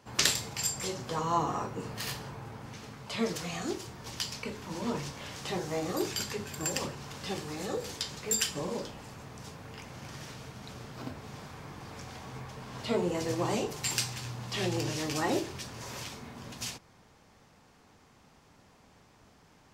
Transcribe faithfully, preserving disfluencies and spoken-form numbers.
Good dog. Turn around. Good boy. Turn around. Good boy. Turn around. Good boy. Turn the other way. Turn the other way.